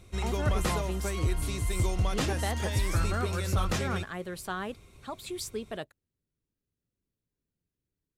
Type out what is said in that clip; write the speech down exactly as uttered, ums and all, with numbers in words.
ever-evolving sleep. Need a bed that's firmer or softer on either side? Helps you sleep at a